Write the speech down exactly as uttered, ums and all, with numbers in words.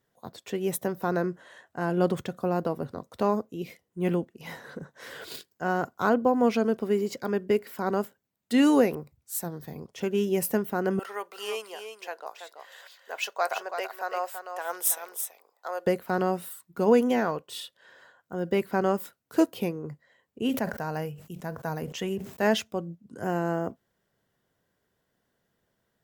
Czy jestem fanem lodów czekoladowych. No, kto ich nie lubi? Albo możemy powiedzieć I'm a big fan of doing something, czyli jestem fanem robienia czegoś. Na przykład I'm a big fan of dancing. I'm a big fan of going out. I'm a big fan of cooking. I tak dalej, i tak dalej. Czyli też pod, e,